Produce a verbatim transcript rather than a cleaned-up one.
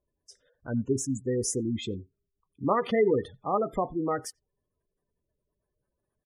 And this is their solution. Mark Hayward, all the property marks